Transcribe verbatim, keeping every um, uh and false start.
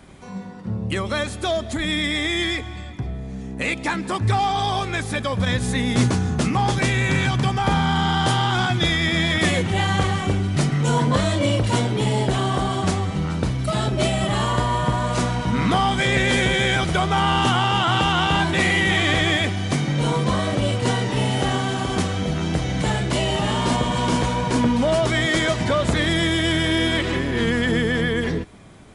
Io resto qui e canto come se dovessi morire domani. Vedrai, domani cambierà, cambierà. Morire domani. Domani cambierà, cambierà. Morire così.